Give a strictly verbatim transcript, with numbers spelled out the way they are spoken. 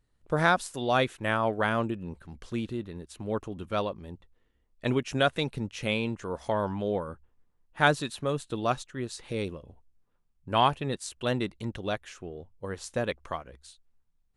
Perhaps the life now rounded and completed in its mortal development, and which nothing can change or harm more, has its most illustrious halo, not in its splendid intellectual or aesthetic products,